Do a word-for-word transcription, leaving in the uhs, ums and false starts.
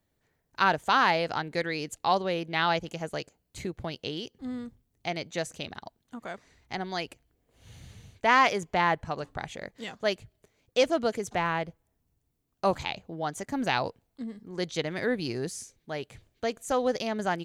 out of five on Goodreads, all the way now I think it has like two point eight, mm. and it just came out. Okay. And I'm like, that is bad public pressure. Yeah. Like, if a book is bad, okay, once it comes out, mm-hmm. legitimate reviews, like, like so with Amazon, you